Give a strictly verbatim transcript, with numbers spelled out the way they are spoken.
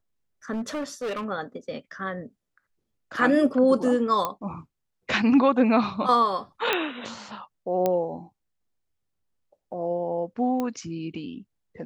간철수 이런 건 안 되지. 간 간고등어. 어. 간고등어. 어. 오. 어부지리.